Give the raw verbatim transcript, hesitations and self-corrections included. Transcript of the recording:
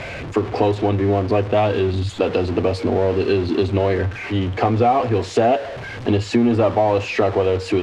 for close one v ones like that is that does it the best in the world is is Neuer. He comes out, he'll set, and as soon as that ball is struck, whether it's to